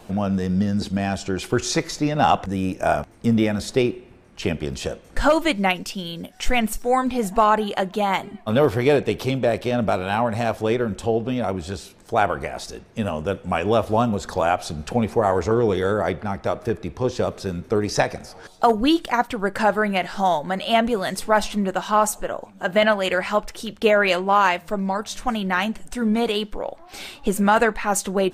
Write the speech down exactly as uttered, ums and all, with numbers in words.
Won the men's masters for sixty and up, the uh, Indiana State Championship. COVID nineteen transformed his body again. I'll never forget it. They came back in about an hour and a half later and told me, I was just flabbergasted, you know, that my left lung was collapsed, and twenty-four hours earlier, I'd knocked out fifty push-ups in thirty seconds. A week after recovering at home, an ambulance rushed him to the hospital. A ventilator helped keep Gary alive from March twenty-ninth through mid-April. His mother passed away